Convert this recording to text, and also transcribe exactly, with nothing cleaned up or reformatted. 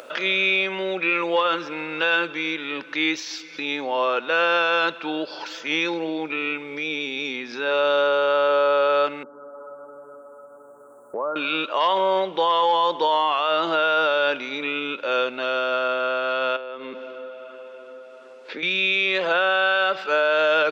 أقيموا الوزن بالقسط ولا تخسروا الميزان والأرض وضعها للأنام فيها فاكهة